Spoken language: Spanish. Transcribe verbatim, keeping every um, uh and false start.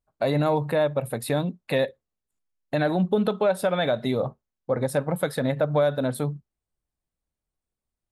Hay una búsqueda de perfección que en algún punto puede ser negativo, porque ser perfeccionista puede tener sus